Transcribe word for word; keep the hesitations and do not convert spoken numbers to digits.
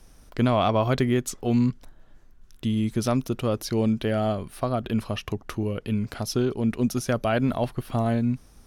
Genau, aber heute geht es um die Gesamtsituation der Fahrradinfrastruktur in Kassel und uns ist ja beiden aufgefallen,